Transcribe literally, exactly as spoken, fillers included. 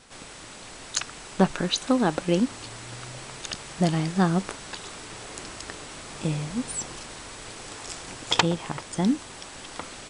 The first celebrity that I love is Kate Hudson.